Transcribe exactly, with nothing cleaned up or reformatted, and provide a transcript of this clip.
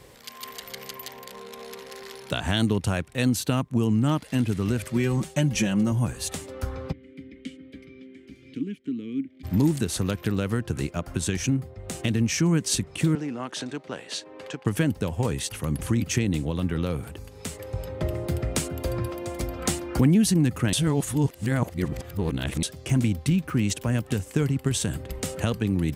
The handle-type end stop will not enter the lift wheel and jam the hoist. To lift the load, move the selector lever to the up position and ensure it securely locks into place to prevent the hoist from free chaining while under load. When using the crane, can be decreased by up to thirty percent, helping reduce